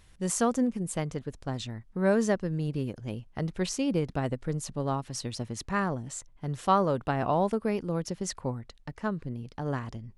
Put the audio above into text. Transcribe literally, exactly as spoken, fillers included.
The Sultan consented with pleasure, rose up immediately, and preceded by the principal officers of his palace, and followed by all the great lords of his court, accompanied Aladdin.